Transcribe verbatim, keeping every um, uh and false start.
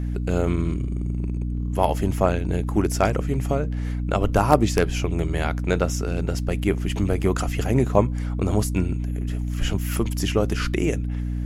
ähm, war auf jeden Fall eine coole Zeit auf jeden Fall. Aber da habe ich selbst schon gemerkt, ne, dass, äh, dass bei Ge- ich bin bei Geografie reingekommen und da mussten schon fünfzig Leute stehen.